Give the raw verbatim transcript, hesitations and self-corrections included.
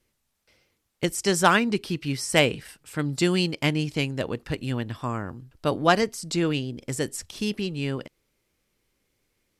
It's designed to keep you safe from doing anything that would put you in harm. But what it's doing is it's keeping you